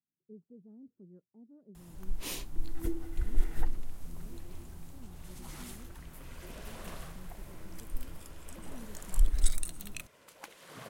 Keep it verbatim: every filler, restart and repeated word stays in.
is designed for your ever-evolving.